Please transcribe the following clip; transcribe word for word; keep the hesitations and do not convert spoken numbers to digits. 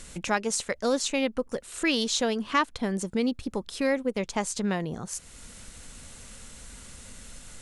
Druggist for illustrated booklet free showing halftones of many people cured with their testimonials.